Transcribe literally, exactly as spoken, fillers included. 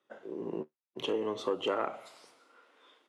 Cioè io non so, già